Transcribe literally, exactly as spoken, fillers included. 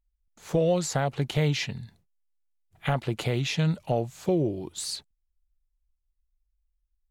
Force application. Application of force.